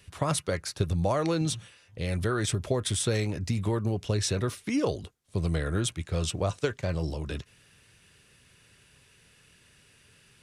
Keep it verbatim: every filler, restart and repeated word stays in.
prospects to the Marlins, and various reports are saying Dee Gordon will play center field for the Mariners because, well, they're kind of loaded.